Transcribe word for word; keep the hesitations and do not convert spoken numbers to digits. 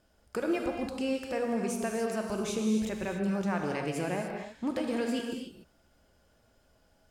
Kromě pokutky, kterou mu vystavil za porušení přepravního řádu revizorek, mu teď hrozí